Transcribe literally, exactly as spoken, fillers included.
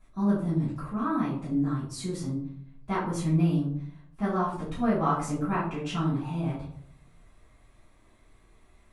All of them had cried the night Susan, that was her name, fell off the toy box and cracked her china head.